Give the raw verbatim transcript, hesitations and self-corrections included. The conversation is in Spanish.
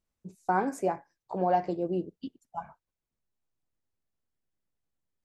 infancia como la que yo viví.